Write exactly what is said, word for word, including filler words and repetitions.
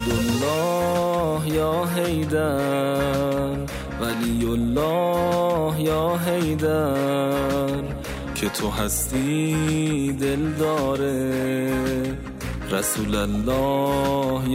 الله یا حیدر، ولی الله یا حیدر، که تو هستی دل داره رسول الله.